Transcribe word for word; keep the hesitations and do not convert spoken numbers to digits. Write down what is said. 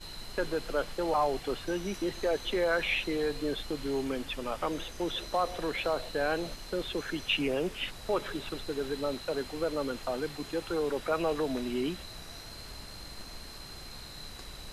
de traseu a autostrăzii este aceeași din studiul menționat. Am spus patru șase ani sunt suficienți, pot fi surse de finanțare guvernamentale, bugetul european al României